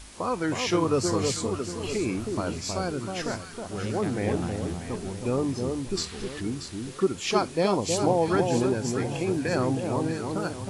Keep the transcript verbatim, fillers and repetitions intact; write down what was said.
Father showed us a sort of cave by the side of the track, where one man with a couple of guns and pistols or two could have shot down a small regiment as they came down one at a time.